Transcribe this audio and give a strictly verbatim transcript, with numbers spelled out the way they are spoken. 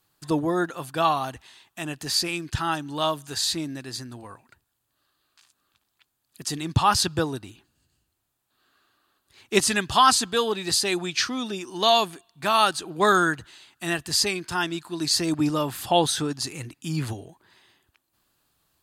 the word of God and at the same time love the sin that is in the world. It's an impossibility. It's an impossibility to say we truly love God's word and at the same time equally say we love falsehoods and evil.